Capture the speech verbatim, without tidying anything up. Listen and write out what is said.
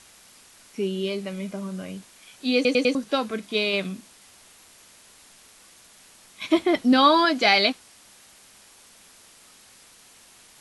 Sí, él también está jugando ahí. Y es que gustó porque... no, ya él es